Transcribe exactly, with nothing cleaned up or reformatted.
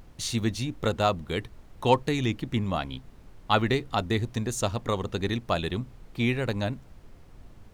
ശിവജി പ്രതാപ്ഗഡ് കോട്ടയിലേക്ക് പിൻവാങ്ങി, അവിടെ അദ്ദേഹത്തിന്റെ സഹപ്രവർത്തകരിൽ പലരും കീഴടങ്ങാൻ